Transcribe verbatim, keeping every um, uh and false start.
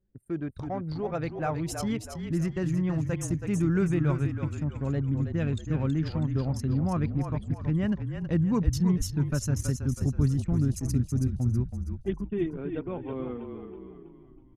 feu de trente jours avec la Russie. Les États-Unis ont accepté de lever leurs restrictions sur l'aide militaire et sur l'échange de renseignements avec les forces ukrainiennes. Êtes-vous optimiste face à cette proposition de cessez le feu de trente jours? Écoutez, euh, d'abord, euh,